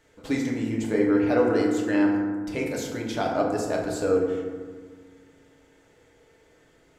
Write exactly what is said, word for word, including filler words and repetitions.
Please do me a huge favor, head over to Instagram, take a screenshot of this episode,